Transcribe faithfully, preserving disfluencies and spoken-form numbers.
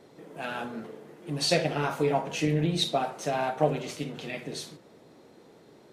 Um, in the second half we had opportunities, but uh, probably just didn't connect us.